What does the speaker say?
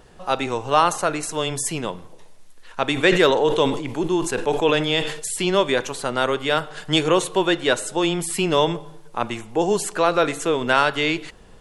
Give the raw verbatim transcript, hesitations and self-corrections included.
aby ho hlásali svojim synom. Aby vedelo o tom i budúce pokolenie, synovia, čo sa narodia, nech rozpovedia svojim synom, aby v Bohu skladali svoju nádej